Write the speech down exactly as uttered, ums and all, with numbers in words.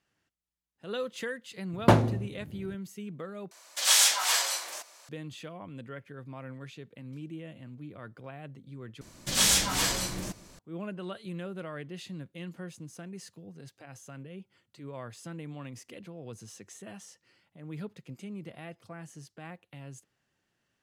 Hello, church, and welcome to the F U M C Borough. Ben Shaw, I'm the Director of Modern Worship and Media, and we are glad that you are joining us. We wanted to let you know that our edition of In-Person Sunday School this past Sunday to our Sunday morning schedule was a success, and we hope to continue to add classes back as